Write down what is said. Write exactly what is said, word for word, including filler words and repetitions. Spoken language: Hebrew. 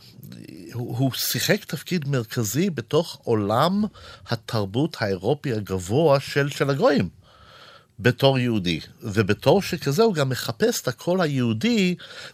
הוא, הוא שיחק תפקיד מרכזי בתוך עולם התרבות האירופי הגבוה של, של הגויים, בתור יהודי. ובתור שכזה הוא גם מחפש את הקול היהודי,